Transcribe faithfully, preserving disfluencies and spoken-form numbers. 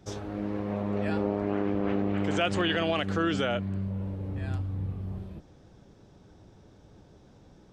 Yeah. Because that's where you're going to want to cruise at.